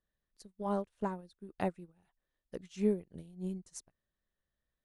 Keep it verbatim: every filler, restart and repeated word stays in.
of wild flowers grew everywhere, luxuriantly in the interspace.